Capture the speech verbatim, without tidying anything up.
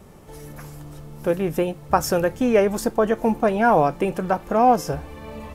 Então ele vem passando aqui e aí você pode acompanhar, ó, dentro da prosa,